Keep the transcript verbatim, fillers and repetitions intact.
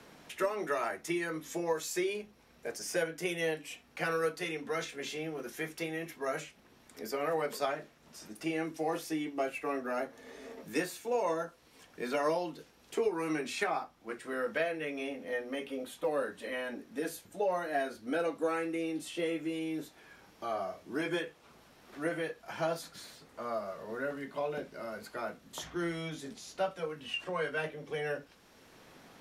Strong Dry T M four C. That's a seventeen inch counter-rotating brush machine with a fifteen inch brush. It's on our website. It's the T M four C by Strong Dry. This floor is our old tool room and shop, which we're abandoning and making storage. And this floor has metal grindings, shavings, uh, rivet, rivet husks, uh, or whatever you call it. Uh, it's got screws. It's stuff that would destroy a vacuum cleaner